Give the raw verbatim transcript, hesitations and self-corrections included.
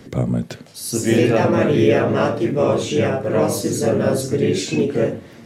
Pamet. Sveta Marija, Mati Božja, prosi za nas grešnike,